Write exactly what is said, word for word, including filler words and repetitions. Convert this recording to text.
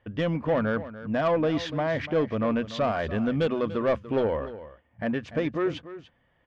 The dim corner now lay smashed open on its side in the middle of the rough floor, and its papers,